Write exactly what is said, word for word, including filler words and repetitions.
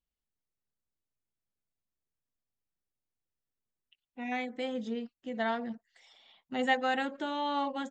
Ai, eu perdi, que droga. Mas agora eu tô